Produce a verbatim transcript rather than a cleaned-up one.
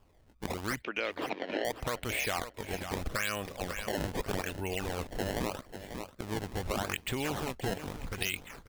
The reproduction of all-purpose shotgun has been found on homes in rural North Carolina. The will provide tools and equipment for the